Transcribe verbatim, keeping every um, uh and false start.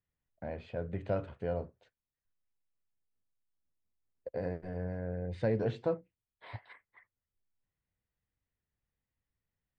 ماشي، هديك ثلاث اختيارات. آه... سيد قشطة،